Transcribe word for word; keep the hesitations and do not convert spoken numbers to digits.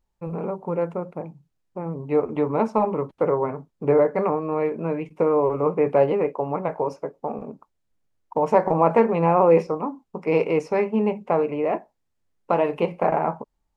Una locura total. O sea, yo, yo me asombro, pero bueno, de verdad que no, no he, no he visto los detalles de cómo es la cosa con, o sea, cómo ha terminado eso, ¿no? Porque eso es inestabilidad para el que está